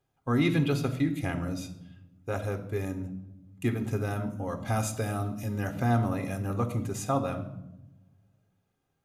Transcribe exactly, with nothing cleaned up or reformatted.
or even just a few cameras that have been given to them or passed down in their family and they're looking to sell them,